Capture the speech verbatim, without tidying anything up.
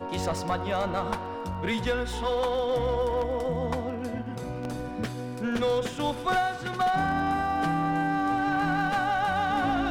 quizás mañana brille el sol. No sufras más.